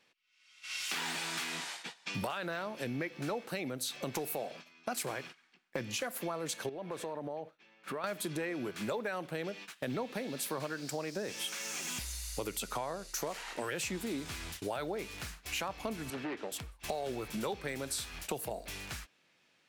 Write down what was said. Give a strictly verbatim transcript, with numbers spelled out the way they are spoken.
Buy now and make no payments until fall. That's right. At Jeff Weiler's Columbus Auto Mall, drive today with no down payment and no payments for one hundred twenty days. Whether it's a car, truck, or S U V, why wait? Shop hundreds of vehicles, all with no payments till fall.